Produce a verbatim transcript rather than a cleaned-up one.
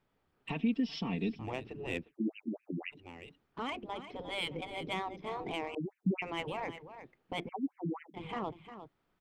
Have you decided where to live? Married? I'd like to live in the downtown area where my work, but not a house.